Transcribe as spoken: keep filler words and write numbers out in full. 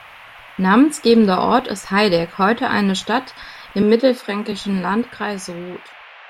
Namensgebender Ort ist Heideck, heute eine Stadt im mittelfränkischen Landkreis Roth.